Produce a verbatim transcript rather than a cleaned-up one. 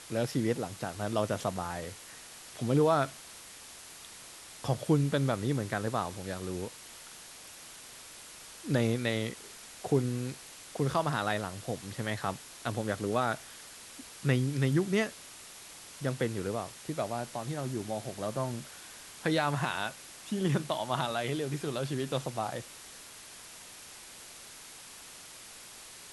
แล้วชีวิตหลังจากนั้นเราจะสบายผมไม่รู้ว่าของคุณเป็นแบบนี้เหมือนกันหรือเปล่าผมอยากรู้ในในคุณคุณเข้ามหาลัยหลังผมใช่ไหมครับอ่ะผมอยากรู้ว่าในในยุคนี้ยังเป็นอยู่หรือเปล่าที่แบบว่าตอนที่เราอยู่ม.หกแล้วต้องพยายามหาที่เรียนต่อมหาลัยให้เร็วที่สุดแล้วชีวิตจะสบาย